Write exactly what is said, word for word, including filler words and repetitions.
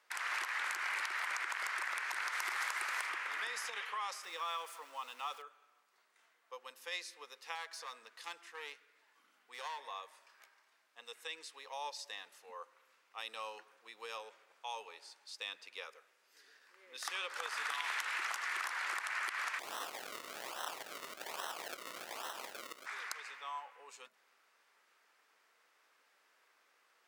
We may sit across the aisle from one another, but when faced with attacks on the country we all love and the things we all stand for, I know we will always stand together. Monsieur le Président, Monsieur le Président, aujourd'hui